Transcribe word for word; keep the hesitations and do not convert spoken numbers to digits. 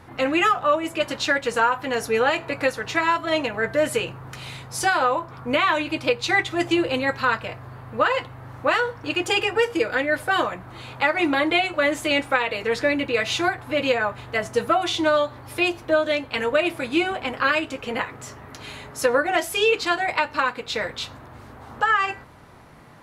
And we don't always get to church as often as we like because we're traveling and we're busy. So now you can take church with you in your pocket. What? Well, you can take it with you on your phone. Every Monday, Wednesday, and Friday, there's going to be a short video that's devotional, faith-building, and a way for you and I to connect. So we're going to see each other at Pocket Church. Bye!